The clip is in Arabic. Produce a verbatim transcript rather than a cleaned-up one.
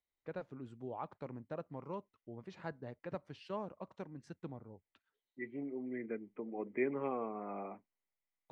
كتب في الاسبوع اكتر من ثلاث مرات، ومفيش حد هيتكتب في الشهر اكتر من ست مرات. يا دين امي، ده انتم مقضينها